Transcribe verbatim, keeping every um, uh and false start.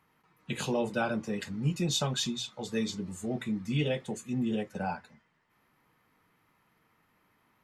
Ik geloof daarentegen niet in sancties als deze de bevolking direct of indirect raken.